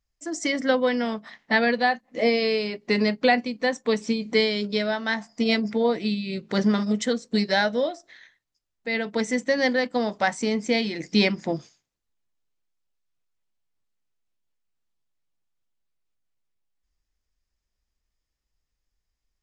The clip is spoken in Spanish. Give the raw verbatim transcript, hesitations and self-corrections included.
Eso sí es lo bueno. La verdad, eh, tener plantitas, pues sí te lleva más tiempo y pues ma- muchos cuidados, pero pues es tenerle como paciencia y el tiempo.